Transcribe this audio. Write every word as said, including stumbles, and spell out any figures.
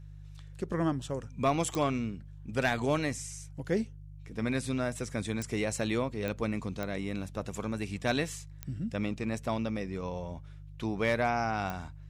¿Qué programamos ahora? Vamos con Dragones. Ok. Que también es una de estas canciones que ya salió, que ya la pueden encontrar ahí en las plataformas digitales. Uh-huh. También tiene esta onda medio tubera,